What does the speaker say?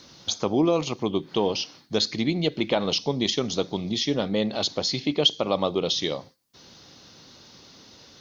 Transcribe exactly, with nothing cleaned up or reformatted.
Es tabula els reproductors descrivint i aplicant les condicions de condicionament específiques per a la maduració.